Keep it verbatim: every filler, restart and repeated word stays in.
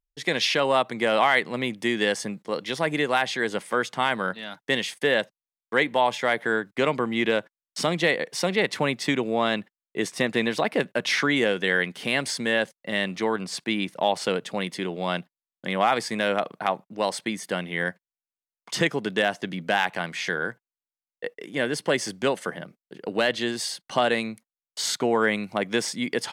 just going to show up and go, all right, let me do this. And just like he did last year as a first-timer, yeah. finished fifth. Great ball striker, good on Bermuda. Sungjae, Sungjae at twenty-two to one is tempting. There's like a, a trio there in Cam Smith and Jordan Spieth also at twenty-two to one. I mean, you obviously know how, how well Spieth's done here. Tickled to death to be back, I'm sure. You know, this place is built for him. Wedges, putting, scoring. Like this, you, it's